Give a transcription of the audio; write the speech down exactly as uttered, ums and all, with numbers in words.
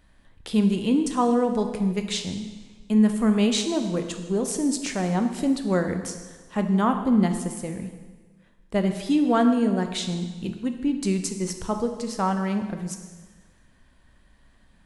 came the intolerable conviction, in the formation of which Wilson's triumphant words had not been necessary, that if he won the election it would be due to this public dishonoring of his